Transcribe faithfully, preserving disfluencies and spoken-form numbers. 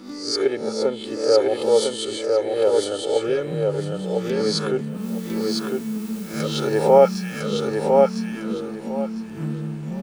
Est-ce que les personnes qui étaient avant toi se sont fait avec un problème, avec un problème, est-ce que, ou est-ce que, parce que des fois, parce que des fois,